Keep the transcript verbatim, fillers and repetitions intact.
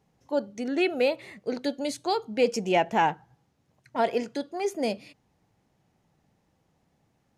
को दिल्ली में इल्तुतमिश को बेच दिया था और इल्तुतमिश ने